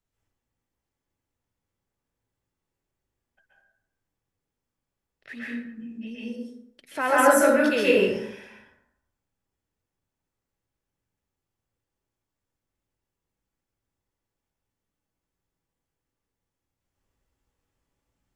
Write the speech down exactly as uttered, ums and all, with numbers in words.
Fala Fala sobre o sobre o quê? quê?